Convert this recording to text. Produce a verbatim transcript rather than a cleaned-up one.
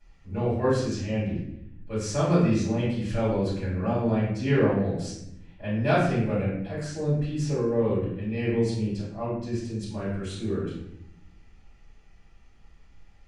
No horse is handy, but some of these lanky fellows can run like deer almost, and nothing but an excellent piece of road enables me to outdistance my pursuers.